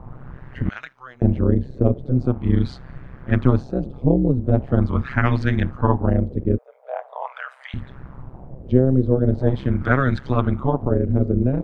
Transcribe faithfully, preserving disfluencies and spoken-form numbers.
traumatic brain injury, substance abuse, and to assist homeless veterans with housing and programs to get them back on their feet. Jeremy's organization, Veterans Club Incorporated, has a national